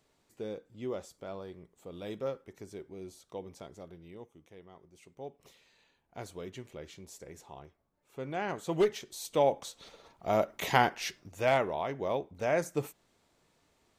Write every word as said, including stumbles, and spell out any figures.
the U S spelling for labour, because it was Goldman Sachs out in New York who came out with this report, as wage inflation stays high for now. So which stocks uh, catch their eye? Well, there's the